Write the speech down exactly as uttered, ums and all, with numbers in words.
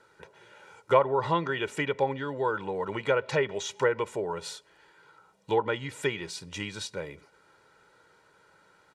God, we're hungry to feed upon your word, Lord, and we've got a table spread before us. Lord, may you feed us in Jesus' name.